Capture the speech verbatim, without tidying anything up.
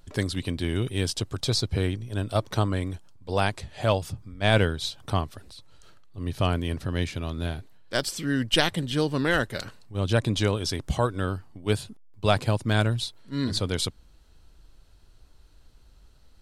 Things we can do is to participate in an upcoming Black Health Matters conference. Let me find the information on that. That's through Jack and Jill of America. Well, Jack and Jill is a partner with Black Health Matters, mm. and so there's a